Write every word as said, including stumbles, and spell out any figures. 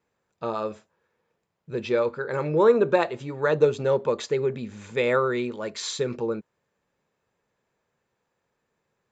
of the Joker. And I'm willing to bet if you read those notebooks, they would be very like simple and